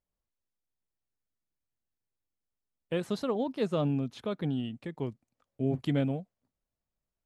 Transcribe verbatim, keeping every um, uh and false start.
え、そしたら OK さんの近くに結構大きめの